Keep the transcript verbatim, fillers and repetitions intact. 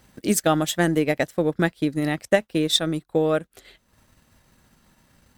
izgalmas vendégeket fogok meghívni nektek, és amikor